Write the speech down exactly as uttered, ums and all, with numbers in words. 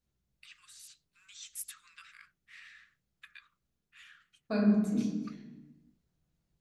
Ich muss nichts tun dafür. Voll witzig.